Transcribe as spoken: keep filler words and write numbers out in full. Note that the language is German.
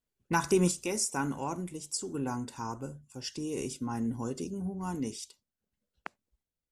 Nachdem ich gestern ordentlich zugelangt habe, verstehe ich meinen heutigen Hunger nicht.